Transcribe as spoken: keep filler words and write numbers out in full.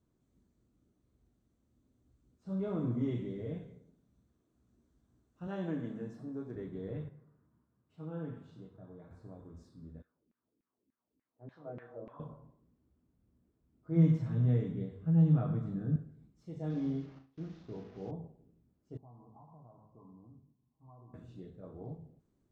성경은 우리에게 하나님을 믿는 성도들에게 평안을 주시겠다고 약속하고 있습니다. 다시 말해서 그의 자녀에게 하나님 아버지는 세상이 줄 수 없고 세상을 앗아갈 수 없는 평화를 주시겠다고